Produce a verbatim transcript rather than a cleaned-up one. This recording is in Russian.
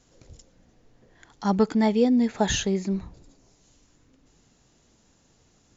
обыкновенный фашизм